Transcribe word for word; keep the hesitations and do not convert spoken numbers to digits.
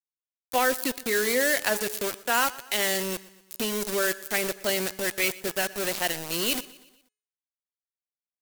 far superior as a shortstop, and teams were trying to play him at third base because that's where they had a need.